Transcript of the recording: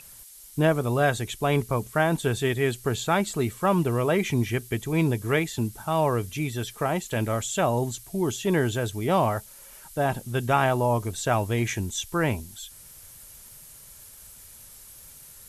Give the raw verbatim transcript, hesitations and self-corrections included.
Nevertheless, explained Pope Francis, it is precisely from the relationship between the grace and power of Jesus Christ and ourselves, poor sinners as we are, that the dialogue of salvation springs.